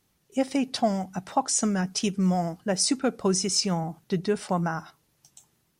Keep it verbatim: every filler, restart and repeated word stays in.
F étant approximativement la superposition de deux formats.